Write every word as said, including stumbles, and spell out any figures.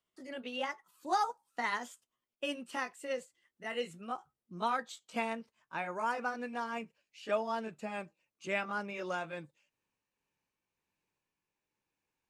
We're going to be at Float Fest in Texas. That is Ma- March tenth. I arrive on the ninth, show on the tenth, jam on the eleventh.